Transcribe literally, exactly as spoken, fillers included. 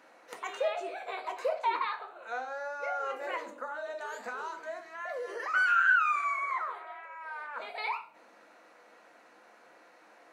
I kicked you. I kicked you. Oh, Minnie's crawling on top.